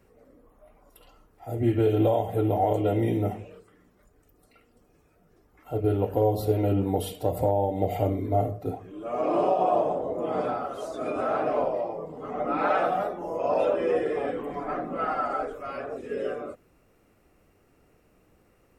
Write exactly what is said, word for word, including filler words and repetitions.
حبيب إله العالمين أبي القاسم المصطفى محمد اللهم صل على محمد وآل محمد.